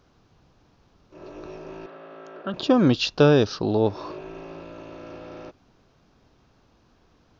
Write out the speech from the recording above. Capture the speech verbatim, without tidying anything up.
о чем мечтаешь лох?